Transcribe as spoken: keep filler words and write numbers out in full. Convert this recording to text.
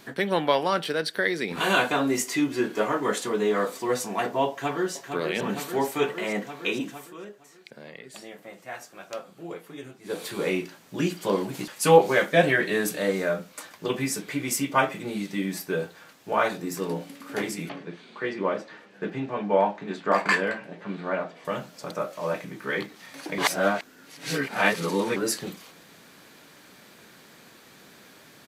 A ping pong ball launcher, that's crazy. I know, I found these tubes at the hardware store. They are fluorescent light bulb covers. Brilliant. Covers, four foot and eight foot. Nice. And they are fantastic. And I thought, boy, if we could hook these up to a leaf blower, we could. So what we have got here is a uh, little piece of P V C pipe. You can use the Y's with these little crazy, the crazy Y's. The ping pong ball can just drop in there, and it comes right out the front. So I thought, oh, that could be great. I guess that. Uh, I had the little. This can.